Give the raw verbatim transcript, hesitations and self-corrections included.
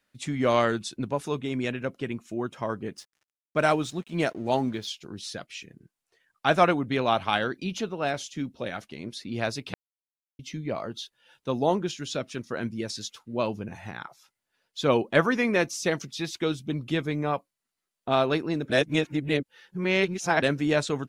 two yards. In the Buffalo game, he ended up getting four targets. But I was looking at longest reception. I thought it would be a lot higher. Each of the last two playoff games, he has a catch, two yards. The longest reception for M V S is twelve and a half. So everything that San Francisco's been giving up uh, lately in the game, M V S over